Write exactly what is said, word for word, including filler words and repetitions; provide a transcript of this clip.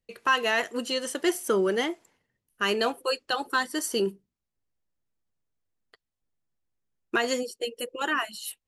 que pagar o dia dessa pessoa, né? Aí não foi tão fácil assim. Mas a gente tem que ter coragem.